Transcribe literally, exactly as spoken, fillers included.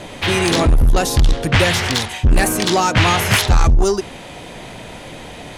Feeding on the flesh of a pedestrian. Nessie Lock, Monster Stock, Willie.